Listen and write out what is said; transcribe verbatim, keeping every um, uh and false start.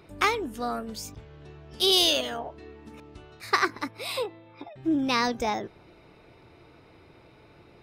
and worms. Ew! Now tell,